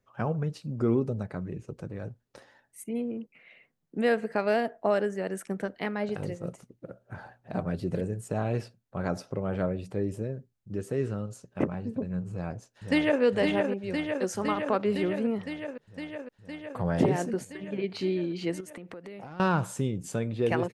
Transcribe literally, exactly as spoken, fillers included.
Realmente gruda na cabeça, tá ligado? Sim. Meu, eu ficava horas e horas cantando. É mais de É, trezentos. exato. É mais de trezentos reais. Pagados por uma jovem de três anos, dezesseis anos. É mais de trezentos reais. Você já Reais. viu da Você já Jovem viu, você Viúva? já Eu viu, sou você uma já viu, pobre você já viu, viúvinha, você já viu, você já viu, você já viu. Como é que é a esse? do sangue de Jesus tem poder. Ah, sim, sangue de Que ela Jesus